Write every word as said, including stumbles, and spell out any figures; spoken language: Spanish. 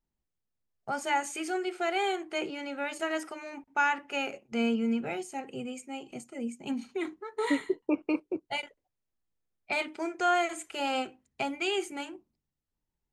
O sea, sí son diferentes. Universal es como un parque de Universal y Disney es de Disney. El, el punto es que en Disney